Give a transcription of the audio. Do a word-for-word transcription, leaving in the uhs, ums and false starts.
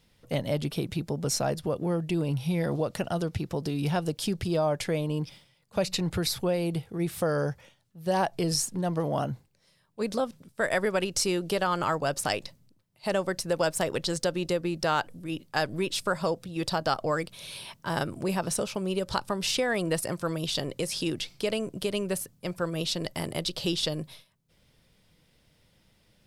and educate people besides what we're doing here? What can other people do? You have the Q P R training, question, persuade, refer. That is number one. We'd love for everybody to get on our website. Head over to the website, which is w w w dot reach for hope utah dot org. Um, we have a social media platform. Sharing this information is huge. Getting getting this information and education